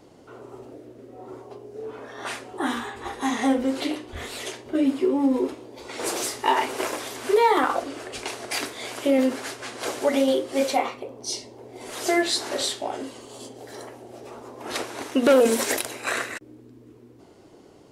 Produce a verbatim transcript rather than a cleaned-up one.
I have it for you. Alright, now we're gonna create the jackets. First, this one. Boom.